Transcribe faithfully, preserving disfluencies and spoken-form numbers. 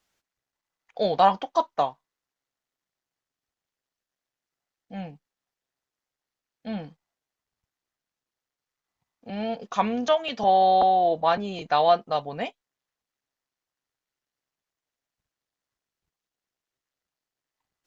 어, 나랑 똑같다. 응, 응, 음, 감정이 더 많이 나왔나 보네?